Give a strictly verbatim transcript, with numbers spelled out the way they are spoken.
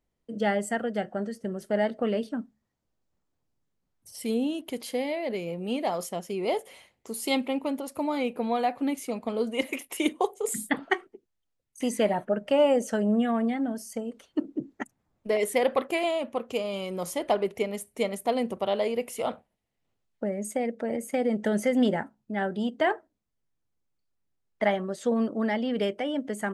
ya desarrollar cuando estemos fuera del colegio. Sí, qué chévere. Mira, o sea, si ves, tú siempre encuentras como ahí como la conexión con los directivos. Si será porque soy ñoña, no sé. Debe ser porque, porque, no sé, tal vez tienes, tienes talento para la dirección. Puede ser, puede ser. Entonces, mira, ahorita traemos un- una libreta y empezamos.